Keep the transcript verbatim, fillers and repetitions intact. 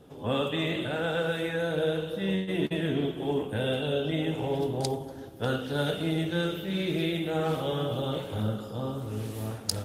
وبآيات القرآن هم فتئذ فينا